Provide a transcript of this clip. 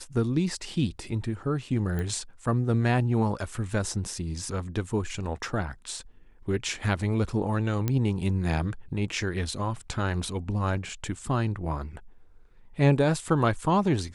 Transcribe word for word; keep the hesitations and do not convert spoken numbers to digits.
the least heat into her humours from the manual effervescencies of devotional tracts, which, having little or no meaning in them, nature is oft times obliged to find one. And as for my father's